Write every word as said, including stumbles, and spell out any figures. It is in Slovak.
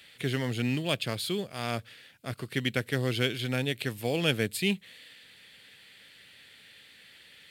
keďže mám že nula času a ako keby takého, že, že na nejaké voľné veci.